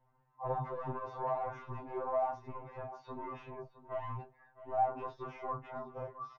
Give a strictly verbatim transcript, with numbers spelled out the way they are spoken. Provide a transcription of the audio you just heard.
Entrepreneurs watch, maybe a lasting solution, and not just a short-term fix.